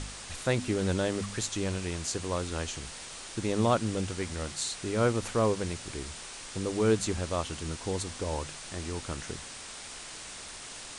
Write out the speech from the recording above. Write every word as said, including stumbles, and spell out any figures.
Thank you in the name of Christianity and civilization, for the enlightenment of ignorance, the overthrow of iniquity, and the words you have uttered in the cause of God and your country.